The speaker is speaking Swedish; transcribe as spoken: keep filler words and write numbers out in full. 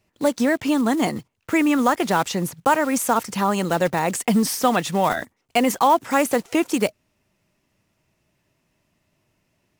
Like European linen, premium luggage options, buttery soft Italian leather bags, and so much more. And is all priced at fifty to